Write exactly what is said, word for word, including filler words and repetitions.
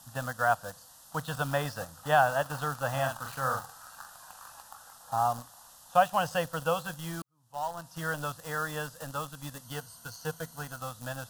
demographics, which is amazing. Yeah, that deserves a hand yeah, for sure. sure. Um, so I just want to say, for those of you who volunteer in those areas and those of you that give specifically to those ministries,